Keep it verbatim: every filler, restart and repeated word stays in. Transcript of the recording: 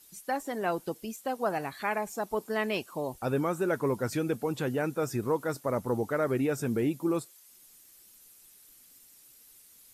Estás en la autopista Guadalajara-Zapotlanejo. Además de la colocación de ponchallantas y rocas para provocar averías en vehículos,